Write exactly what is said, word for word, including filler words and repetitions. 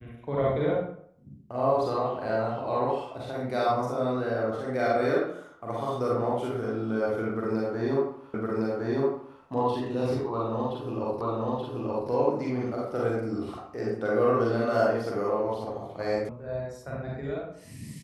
كورة وكده. اه بصراحة يعني اروح اشجع مثلا، يعني بشجع الريال، اروح احضر ماتش في ال... في البرنابيو في البرنابيو ماتش كلاسيكو ولا ماتش في الابطال. دي من اكتر ال- التجارب اللي انا نفسي اجربها بصراحة في حياتي. ده استنى كده.